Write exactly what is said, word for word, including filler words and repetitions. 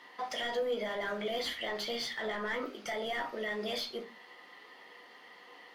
Traduïda a l'anglès, francès, alemany, italià, holandès i